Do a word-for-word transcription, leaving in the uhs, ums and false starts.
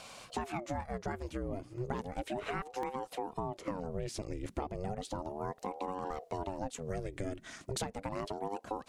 If you're dri- driving through, uh, rather, if you have driven through Old Town recently, you've probably noticed all the work they're doing on that building. Looks really good. Looks like they're going to have some really cool